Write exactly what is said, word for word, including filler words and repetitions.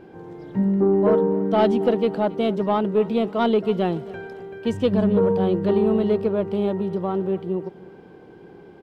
और ताजी करके खाते हैं। जवान बेटियां कहाँ लेके जाएं, किसके घर में बैठाएं? गलियों में लेके बैठे हैं अभी जवान बेटियों को।